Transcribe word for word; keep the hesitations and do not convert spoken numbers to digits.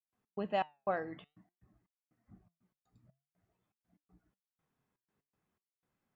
without a word.